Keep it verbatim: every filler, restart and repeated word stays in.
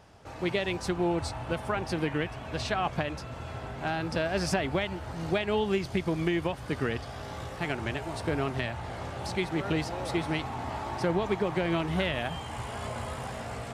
We're getting towards the front of the grid, the sharp end. And uh, as I say, when, when all these people move off the grid, hang on a minute, what's going on here? Excuse me, please, excuse me. So what we've got going on here